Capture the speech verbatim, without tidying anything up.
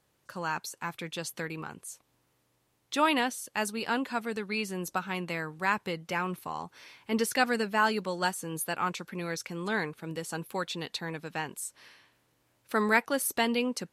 collapse after just thirty months. Join us as we uncover the reasons behind their rapid downfall and discover the valuable lessons that entrepreneurs can learn from this unfortunate turn of events. From reckless spending to